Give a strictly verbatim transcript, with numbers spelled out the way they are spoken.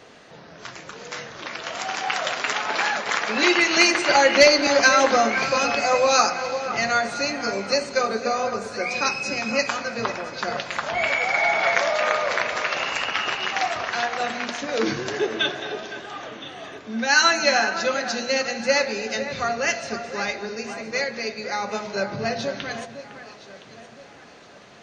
We released our debut album, Funk or Walk, and our single, Disco to Go, was the top ten hit on the Billboard chart. I love you too. Malia joined Jeanette and Debbie, and Parlette took flight, releasing their debut album, The Pleasure Princess.